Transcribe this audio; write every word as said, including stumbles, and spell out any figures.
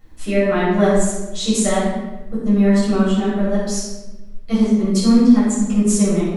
"Fear my bliss," she said, with the merest motion of her lips. "It has been too intense and consuming.